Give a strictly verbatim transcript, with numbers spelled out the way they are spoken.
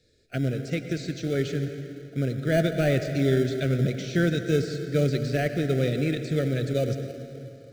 I'm going to take this situation, I'm going to grab it by its ears, I'm going to make sure that this goes exactly the way I need it to, I'm going to do all this.